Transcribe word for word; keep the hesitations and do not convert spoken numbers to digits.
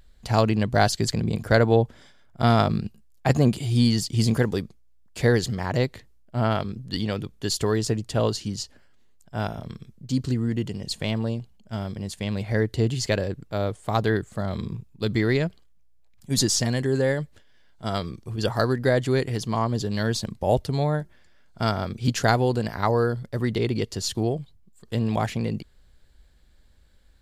mentality Nebraska is going to be incredible. Um, I think he's he's incredibly charismatic. Um, you know, the, the stories that he tells, he's um, deeply rooted in his family, um, and his family heritage. He's got a, a father from Liberia who's a senator there, um, who's a Harvard graduate. His mom is a nurse in Baltimore. Um, he traveled an hour every day to get to school in Washington, D C